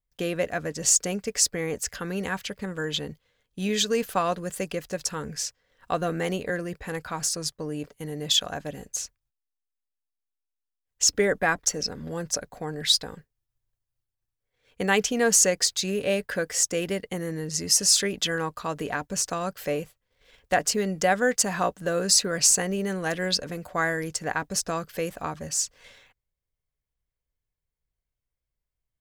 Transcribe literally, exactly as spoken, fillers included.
gave it of a distinct experience coming after conversion, usually followed with the gift of tongues, although many early Pentecostals believed in initial evidence. Spirit baptism, once a cornerstone. In nineteen oh six, G A Cook stated in an Azusa Street journal called The Apostolic Faith that to endeavor to help those who are sending in letters of inquiry to the Apostolic Faith Office